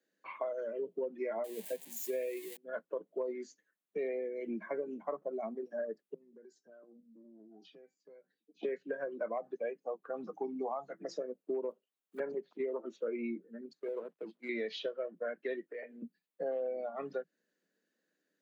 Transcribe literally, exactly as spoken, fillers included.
هروح واجي هات ازاي، انا اختار كويس الحاجه الحركه اللي عاملها تكون دارسها وشايف شايف لها الابعاد بتاعتها والكلام ده كله. عندك مثلا الكوره، نمت فيها روح الفريق، نمت فيها روح التشجيع، الشغف بقى جالي تاني. آه عندك